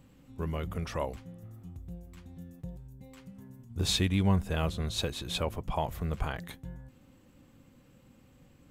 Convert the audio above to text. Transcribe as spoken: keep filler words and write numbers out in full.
Remote control. The C D one thousand sets itself apart from the pack.